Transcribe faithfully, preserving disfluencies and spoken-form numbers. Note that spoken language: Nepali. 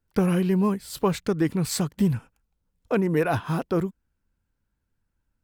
तर अहिले म स्पष्ट देख्न सक्दिनँ अनि मेरा हातहरू